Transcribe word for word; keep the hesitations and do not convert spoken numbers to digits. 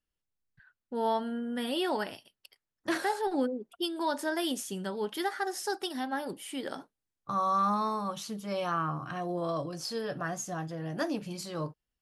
我没有诶，但是我有听过这类型的，我觉得它的设定还蛮有趣的。哦，是这样。哎，我我是蛮喜欢这类。那你平时有